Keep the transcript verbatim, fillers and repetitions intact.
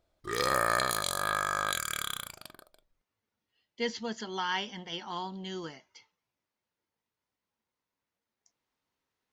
This was a lie, and they all knew it.